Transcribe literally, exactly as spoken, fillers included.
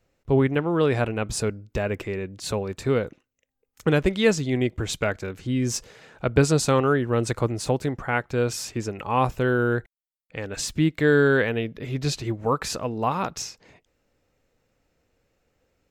but we'd never really had an episode dedicated solely to it. And I think he has a unique perspective. He's a business owner. He runs a consulting practice. He's an author and a speaker, and he he just he works a lot.